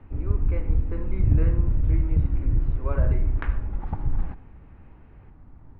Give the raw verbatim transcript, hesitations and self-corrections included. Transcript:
You can instantly learn three new skills. What are they?